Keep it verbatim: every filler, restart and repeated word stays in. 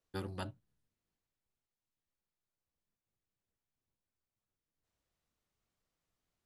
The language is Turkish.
diyorum ben.